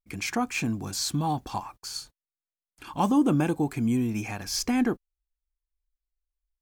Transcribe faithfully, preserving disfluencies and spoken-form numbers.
Reconstruction was smallpox. Although the medical community had a standard